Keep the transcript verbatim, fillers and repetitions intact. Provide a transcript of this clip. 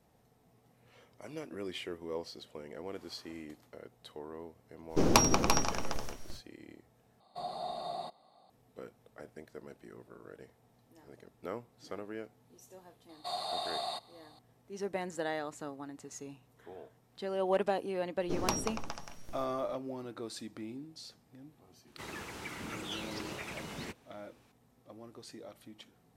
I'm not really sure who else is playing. I wanted to see uh, Toro M one, and I wanted to see, but I think that might be over already. No. I think I'm, no? It's not over yet? You still have chance. Oh, great. Yeah. These are bands that I also wanted to see. Cool. Jaleel, what about you? Anybody you want to see? Uh, I want to go see Beans again. I want to see Beans. Uh, I, I want to go see Odd Future.